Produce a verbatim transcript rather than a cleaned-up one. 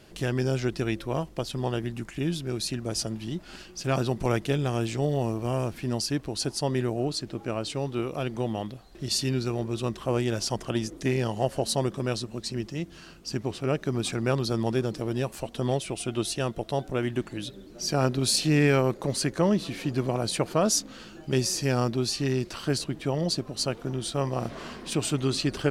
qui aménage le territoire, pas seulement la ville du Cluse, mais aussi le bassin de vie. C'est la raison pour laquelle la région va financer pour sept cent mille euros cette opération de halle gourmande. Ici, nous avons besoin de travailler la centralité en renforçant le commerce de proximité. C'est pour cela que Monsieur le maire nous a demandé d'intervenir fortement sur ce dossier important pour la ville de Cluse. C'est un dossier conséquent, il suffit de voir la surface, mais c'est un dossier très structurant. C'est pour ça que nous sommes sur ce dossier très